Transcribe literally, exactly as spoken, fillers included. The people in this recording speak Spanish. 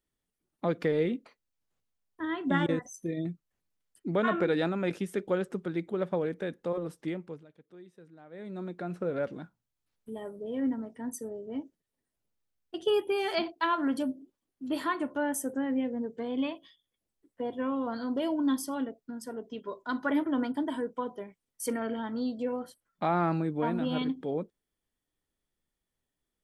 Ok. Hay Y varias. este, bueno, pero ya no me dijiste cuál es tu película favorita de todos los tiempos, la que tú dices, la veo y no me canso de verla. La veo y no me canso de ver. Es que te eh, hablo, yo de año paso todavía viendo pele, pero no veo una sola, un solo tipo. Ah, por ejemplo, me encanta Harry Potter, Señor de los Anillos, Ah, muy buena, Harry también. Potter.